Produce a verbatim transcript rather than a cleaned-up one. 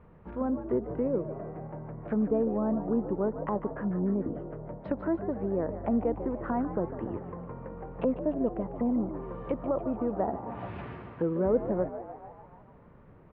ones did too. From day one, we've worked as a community to persevere and get through times like these. Eso es lo que hacemos. It's what we do best. The road to